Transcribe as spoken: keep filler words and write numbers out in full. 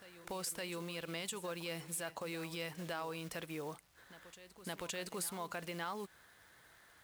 postaju Mir Međugorje, za koju je dao intervju. Na početku smo kardinalu